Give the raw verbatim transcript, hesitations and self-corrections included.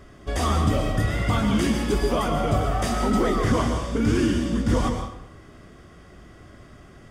Unleash the thunder, wake up, believe we got